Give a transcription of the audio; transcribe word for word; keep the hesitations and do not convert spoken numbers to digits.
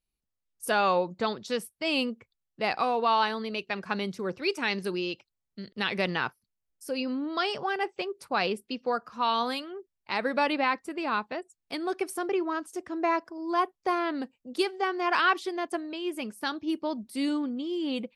So don't just think that, oh, well, I only make them come in two or three times a week. Not good enough. So you might want to think twice before calling everybody back to the office. And look, if somebody wants to come back, let them. Give them that option. That's amazing. Some people do need